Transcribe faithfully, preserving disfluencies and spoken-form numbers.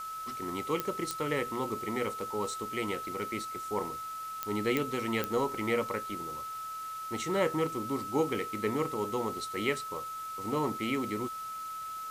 Пушкин не только представляет много примеров такого отступления от европейской формы, но не дает даже ни одного примера противного. Начиная от «Мертвых душ» Гоголя и до «Мертвого дома» Достоевского, в новом периоде русской